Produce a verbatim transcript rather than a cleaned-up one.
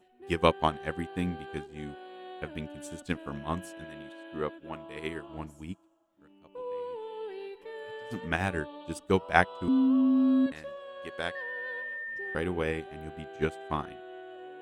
give up on everything because you have been consistent for months and then you screw up one day or one week or a couple days. It doesn't matter. Just go back to it and get back right away and you'll be just fine.